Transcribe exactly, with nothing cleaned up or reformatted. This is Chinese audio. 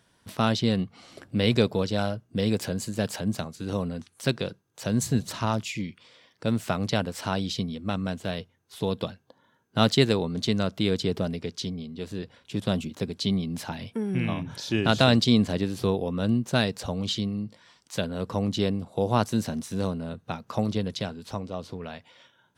发现每一个国家每一个城市在成长之后呢，这个城市差距跟房价的差异性也慢慢在缩短。然后接着我们进到第二阶段的一个经营，就是去赚取这个经营财。嗯、哦、是。那当然经营财就是说我们在重新整合空间活化资产之后呢，把空间的价值创造出来，